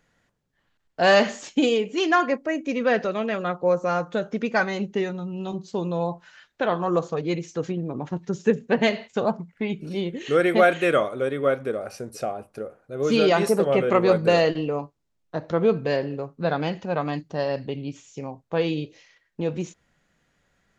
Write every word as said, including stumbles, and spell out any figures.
Eh, sì, sì, no, che poi ti ripeto, non è una cosa, cioè tipicamente io non, non sono, però non lo so, ieri sto film mi ha fatto questo effetto, quindi Lo riguarderò, lo riguarderò senz'altro. L'avevo già sì, anche visto, ma perché è lo proprio riguarderò. bello, è proprio bello, veramente, veramente bellissimo. Poi ne ho visti